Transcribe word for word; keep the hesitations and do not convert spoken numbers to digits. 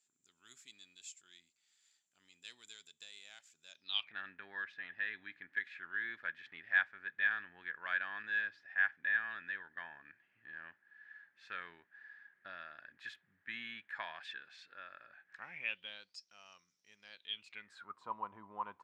the roofing industry, I mean, they were there the day after that, knocking on doors saying, hey, we can fix your roof. I just need half of it down and we'll get right on this, half down, and they were gone, you know. So uh, just be cautious. Uh, I had that um, in that instance with someone who wanted